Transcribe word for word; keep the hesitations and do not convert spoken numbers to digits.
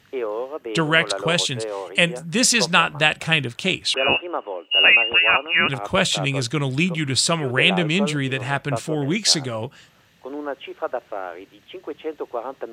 direct questions. And this is not that kind of case. The questioning is going to lead you to some random injury that happened four weeks ago.